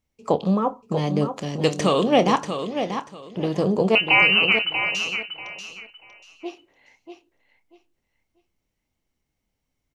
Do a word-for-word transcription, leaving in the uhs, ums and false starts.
cột mốc mà được uh, được thưởng rồi đó, thưởng rồi đó, được thưởng cũng cái được thưởng cũng cái.